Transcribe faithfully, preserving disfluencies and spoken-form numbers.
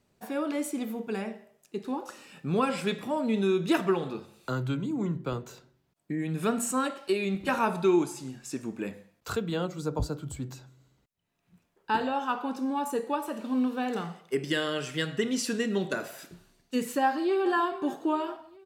Café au lait, s'il vous plaît. Et toi? Moi, je vais prendre une bière blonde. Un demi ou une pinte? Une vingt-cinq et une carafe d'eau aussi, s'il vous plaît. Très bien, je vous apporte ça tout de suite. Alors, raconte-moi, c'est quoi cette grande nouvelle? Eh bien, je viens de démissionner de mon taf. T'es sérieux là? Pourquoi?